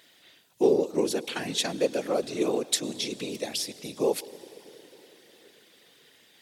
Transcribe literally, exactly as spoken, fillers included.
او روز پنجشنبه به رادیو تو جی بی در سیدنی گفت